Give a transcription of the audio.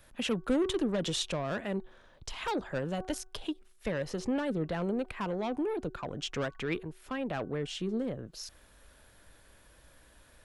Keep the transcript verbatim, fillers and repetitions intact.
I shall go to the registrar and tell her that this Kate Ferris is neither down in the catalog nor the college directory, and find out where she lives.